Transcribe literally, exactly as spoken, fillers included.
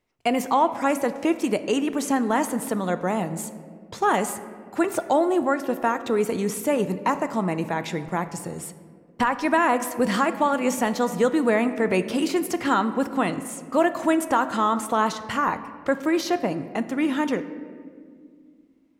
And is all priced at fifty to eighty percent less than similar brands. Plus, Quince only works with factories that use safe and ethical manufacturing practices. Pack your bags with high-quality essentials you'll be wearing for vacations to come with Quince. Go to quince dot com slash pack for free shipping and three hundred